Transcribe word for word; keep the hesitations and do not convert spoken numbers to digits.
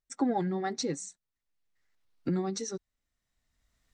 Es como, no manches, no manches.